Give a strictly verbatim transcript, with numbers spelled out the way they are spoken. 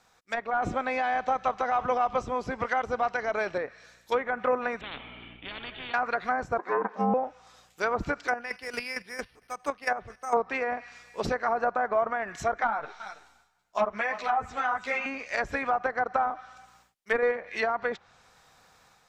मैं क्लास में नहीं आया था तब तक आप लोग आपस में उसी प्रकार से बातें कर रहे थे, कोई कंट्रोल नहीं था। यानी कि याद रखना है, सरकार को व्यवस्थित करने के लिए जिस तत्व की आवश्यकता होती है उसे कहा जाता है गवर्नमेंट, सरकार। और मैं क्लास में आके ही ऐसे ही बातें करता, मेरे यहाँ पे